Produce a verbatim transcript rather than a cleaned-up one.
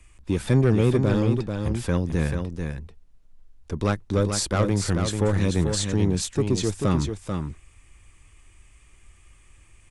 The offender made a bound and fell dead. The black blood spouting from his forehead in a stream as thick as your thumb.